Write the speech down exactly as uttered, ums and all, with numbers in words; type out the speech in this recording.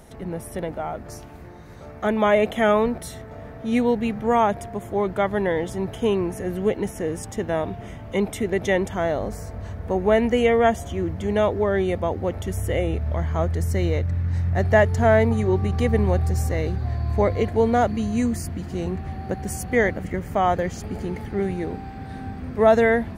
in the synagogues. On my account, you will be brought before governors and kings as witnesses to them and to the Gentiles. But when they arrest you, do not worry about what to say or how to say it. At that time you will be given what to say, for it will not be you speaking, but the Spirit of your Father speaking through you. Brother